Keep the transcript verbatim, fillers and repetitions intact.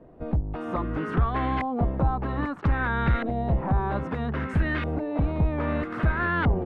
Something's wrong about this town. It has been since the year it found.